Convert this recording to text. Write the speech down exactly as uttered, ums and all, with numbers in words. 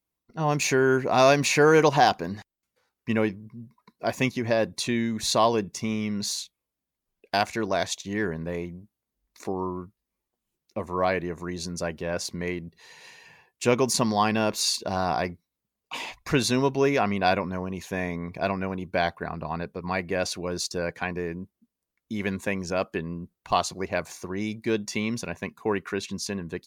Oh, I'm sure. I'm sure it'll happen. You know, I think you had two solid teams after last year, and they, for a variety of reasons, I guess, made juggled some lineups. Uh, I presumably, I mean, I don't know anything. I don't know any background on it, but my guess was to kind of even things up and possibly have three good teams. And I think Corey Christensen and Vic